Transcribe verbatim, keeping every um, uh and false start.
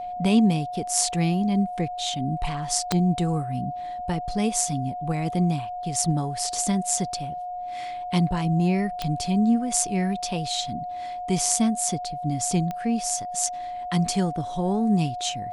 They make its strain and friction past enduring by placing it where the neck is most sensitive, and by mere continuous irritation, this sensitiveness increases until the whole nature